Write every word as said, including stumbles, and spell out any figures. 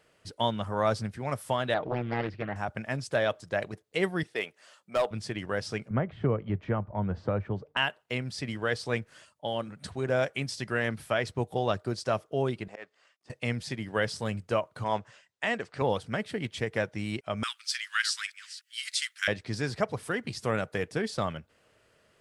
is on the horizon. If you want to find out when that is going to happen and stay up to date with everything Melbourne City Wrestling, make sure you jump on the socials at M City Wrestling on Twitter, Instagram, Facebook, all that good stuff, or you can head to m city wrestling dot com. And of course, make sure you check out the uh, Melbourne City Wrestling YouTube page, because there's a couple of freebies thrown up there too, Simon.